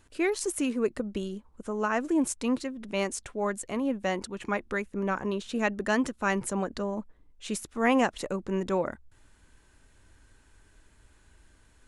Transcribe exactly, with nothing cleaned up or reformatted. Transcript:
Curious to see who it could be, with a lively instinctive advance towards any event which might break the monotony she had begun to find somewhat dull, she sprang up to open the door.